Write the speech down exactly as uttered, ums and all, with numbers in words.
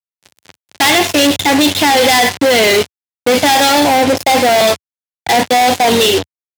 Fantasy can be carried out through the internal or external endosomes.